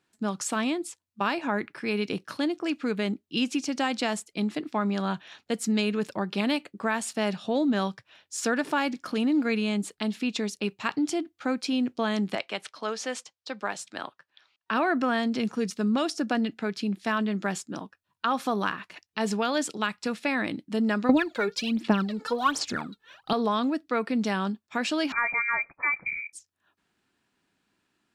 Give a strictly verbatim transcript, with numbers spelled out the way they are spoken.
Milk Science by Heart created a clinically proven, easy-to-digest infant formula that's made with organic, grass-fed whole milk, certified clean ingredients, and features a patented protein blend that gets closest to breast milk. Our blend includes the most abundant protein found in breast milk, alpha-lac, as well as lactoferrin, the number one protein found in colostrum, along with broken down, partially